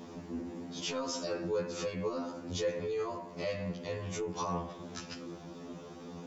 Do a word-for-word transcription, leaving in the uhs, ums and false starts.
Charles Edward Faber, Jack Neo, and Andrew Pang.